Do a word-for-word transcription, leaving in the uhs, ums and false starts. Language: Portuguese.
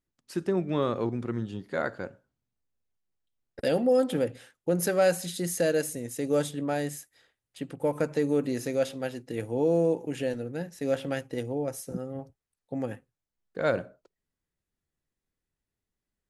Você tem alguma, algum pra me indicar, cara? Tem um monte, velho. Quando você vai assistir série assim, você gosta de mais, tipo, qual categoria? Você gosta mais de terror, o gênero, né? Você gosta mais de terror, ação? Como é? Cara,